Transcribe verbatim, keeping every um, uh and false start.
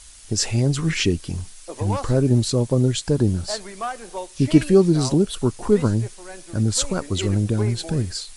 His hands were shaking, and he prided himself on their steadiness. He could feel that his lips were quivering, and the sweat was running down his face.